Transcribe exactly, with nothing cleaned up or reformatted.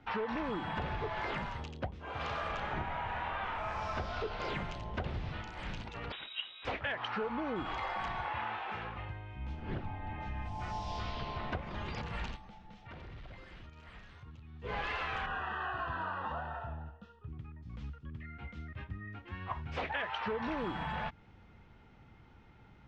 Good move. Extra move. Extra move.